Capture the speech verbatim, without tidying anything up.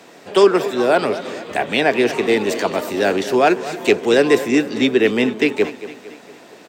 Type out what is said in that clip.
Todos los ciudadanos, también aquellos que tienen discapacidad visual, que puedan decidir libremente que